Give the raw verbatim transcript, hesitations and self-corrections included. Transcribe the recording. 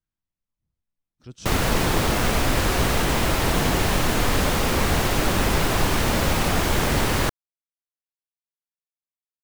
그렇죠.